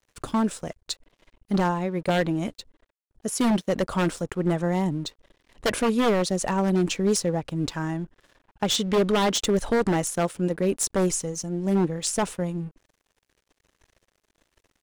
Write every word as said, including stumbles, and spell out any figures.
of conflict, and I, regarding it, assumed that the conflict would never end, that for years, as Alan and Teresa reckoned time, I should be obliged to withhold myself from the great spaces and linger, suffering